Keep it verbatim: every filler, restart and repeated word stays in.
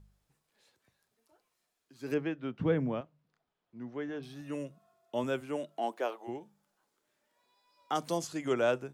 J'ai rêvé de toi et moi. Nous voyagions en avion en cargo. Intense rigolade.